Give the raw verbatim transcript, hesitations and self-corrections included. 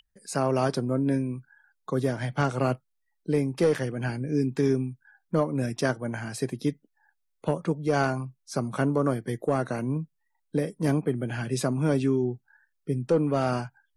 ชาวลาวจํานวนหนึ่งก็อยากให้ภาครัฐเร่งแก้ไขปัญหาอื่นตื่มนอกเหนือจากปัญหาเศรษฐกิจเพราะทุกอย่างสําคัญบ่น้อยไปกว่ากันและยังเป็นปัญหาที่ซ้ําเหืออยู่เป็นต้นว่า